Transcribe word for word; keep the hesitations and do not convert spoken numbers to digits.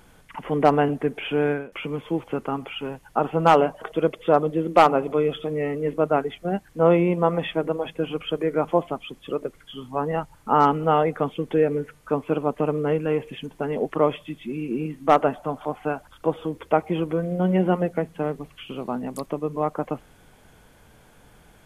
fundamenty przy przemysłówce, tam przy Arsenale, które trzeba będzie zbadać, bo jeszcze nie, nie zbadaliśmy. No i mamy świadomość też, że przebiega fosa przez środek skrzyżowania, a no i konsultujemy z konserwatorem, na ile jesteśmy w stanie uprościć i, i zbadać tą fosę w sposób taki, żeby no nie zamykać całego skrzyżowania, bo to by była katastrofa.